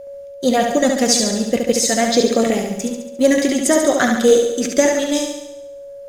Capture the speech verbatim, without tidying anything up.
In alcune occasioni, per personaggi ricorrenti, viene utilizzato anche il termine